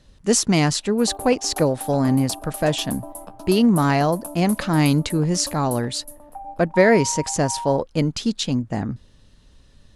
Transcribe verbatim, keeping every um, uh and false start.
This master was quite skillful in his profession, being mild and kind to his scholars, but very successful in teaching them.